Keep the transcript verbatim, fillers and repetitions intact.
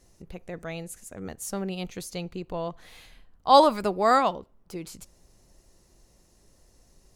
and pick their brains because I've met so many interesting people all over the world due to